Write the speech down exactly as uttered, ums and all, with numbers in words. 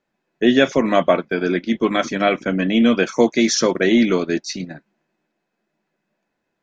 Ella forma parte del equipo nacional femenino de hockey sobre hilo de China.